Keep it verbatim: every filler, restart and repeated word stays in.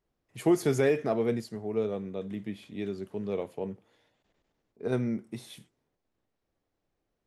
Ich hole es mir selten, aber wenn ich es mir hole, dann, dann liebe ich jede Sekunde davon. Ähm, ich